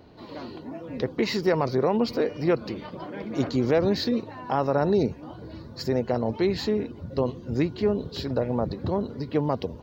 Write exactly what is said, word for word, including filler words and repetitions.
Επίσης διαμαρτυρόμαστε διότι η κυβέρνηση αδρανεί στην ικανοποίηση των δίκαιων συνταγματικών δικαιωμάτων.